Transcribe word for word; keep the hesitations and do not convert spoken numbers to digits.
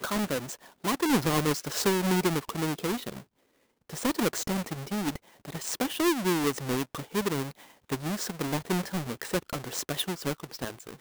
convents, Latin was almost the sole medium of communication, to such an extent indeed that a special rule was made prohibiting the use of the Latin tongue except under special circumstances.